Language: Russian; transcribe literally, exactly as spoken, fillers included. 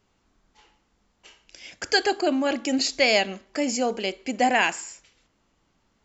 кто такой моргенштерн козел блядь пидарас